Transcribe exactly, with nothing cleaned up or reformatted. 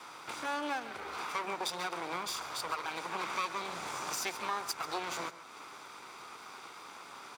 Φαίνεται. Φεύγουμε είκοσι εννέα του μηνός στο Βαλκανικό Πολυπέδιο της ΣΥΦΜΑ της Παγκόσμιας